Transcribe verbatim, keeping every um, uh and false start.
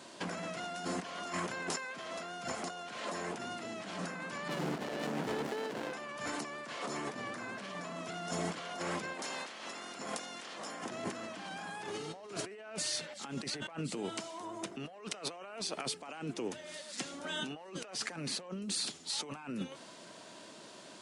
Molts dies anticipant-ho, moltes hores esperant-ho, moltes cançons sonant.